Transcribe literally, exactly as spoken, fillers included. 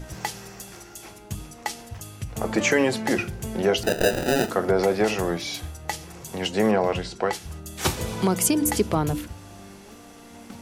А ты чего не спишь? Я ж, когда я задерживаюсь, не жди меня, ложись спать. Максим Степанов.